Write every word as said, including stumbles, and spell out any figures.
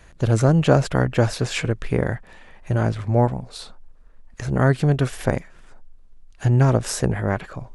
that as unjust our justice should appear in eyes of mortals is an argument of faith, and not of sin heretical.